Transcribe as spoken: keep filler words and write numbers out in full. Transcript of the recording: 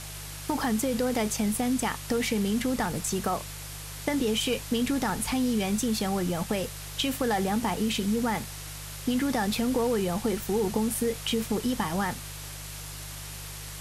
募款最多的前三甲都是民主党的机构，分别是民主党参议员竞选委员会支付了两百一十一万，民主党全国委员会服务公司支付一百万。